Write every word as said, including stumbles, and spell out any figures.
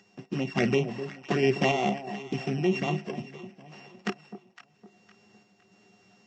Me salvé por esa... es un desastre.